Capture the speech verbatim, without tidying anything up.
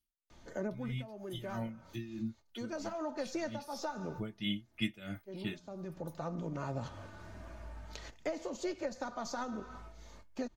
República Dominicana. Y usted sabe lo que sí está pasando, que no están deportando nada. Eso sí que está pasando, que